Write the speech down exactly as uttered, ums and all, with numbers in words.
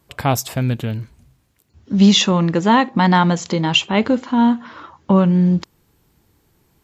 Podcast vermitteln? Wie schon gesagt, mein Name ist Lena Schweighöfer und